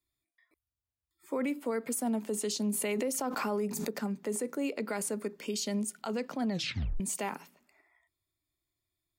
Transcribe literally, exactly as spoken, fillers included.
forty-four percent of physicians say they saw colleagues become physically aggressive with patients, other clinicians, and staff.